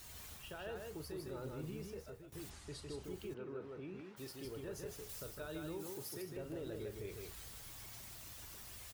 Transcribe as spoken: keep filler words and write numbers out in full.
शायद उसे गांधी जी से अधिक इस टोपी की जरूरत थी, जिसकी वजह से सरकारी लोग उससे डरने लगे थे।